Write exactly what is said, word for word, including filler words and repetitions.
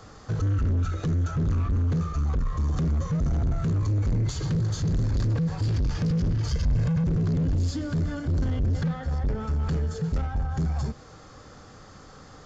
Children think that